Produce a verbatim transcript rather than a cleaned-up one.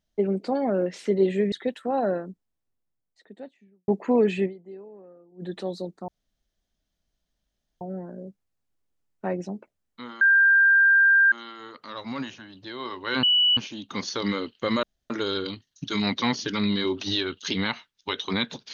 Et longtemps, heu, c'est les jeux est-ce que toi, heu, est-ce que toi tu joues beaucoup aux jeux vidéo, heu, ou de temps en temps? Heu, par exemple? Heu heu, alors moi les jeux vidéo, heu, ouais, j'y consomme, heu, pas mal, heu, de mon temps. C'est l'un de mes hobbies, heu, primaires, pour être honnête.